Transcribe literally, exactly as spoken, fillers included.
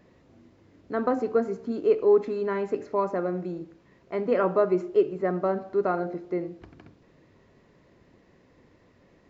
number sequence is T eight O three nine six four seven V and date of birth is eight December two thousand fifteen